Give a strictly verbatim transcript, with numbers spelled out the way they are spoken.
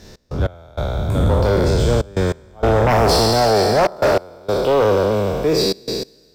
la potabilización de algo más de SINAVE, de todo de la misma especie.